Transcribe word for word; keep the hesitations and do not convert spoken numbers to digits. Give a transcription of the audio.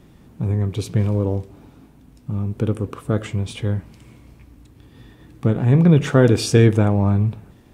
I think I'm just being a little um, bit of a perfectionist here. But I am going to try to save that one.